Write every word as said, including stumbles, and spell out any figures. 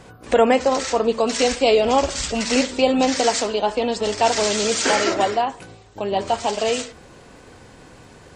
Prometo, por mi conciencia y honor, cumplir fielmente las obligaciones del cargo de ministra de Igualdad, con lealtad al Rey,